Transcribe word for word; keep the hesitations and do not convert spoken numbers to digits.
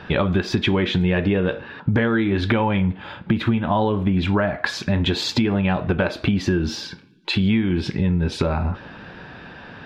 of this situation. The idea that Barry is going between all of these wrecks and just stealing out the best pieces to use in this uh,